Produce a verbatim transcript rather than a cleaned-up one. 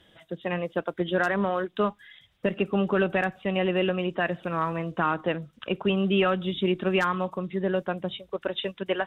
la situazione ha iniziato a peggiorare molto, perché comunque le operazioni a livello militare sono aumentate e quindi oggi ci ritroviamo con più dell'ottantacinque per cento della